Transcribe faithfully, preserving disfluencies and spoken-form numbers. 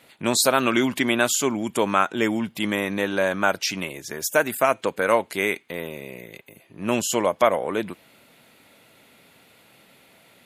non saranno le ultime in assoluto, ma le ultime nel Mar Cinese. Sta di fatto però che eh, non solo a parole